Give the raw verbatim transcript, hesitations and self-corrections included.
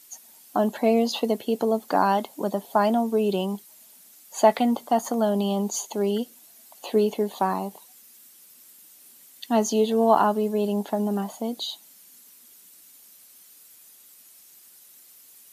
on prayers for the people of God with a final reading, Second Thessalonians three, three through five. As usual, I'll be reading from the Message.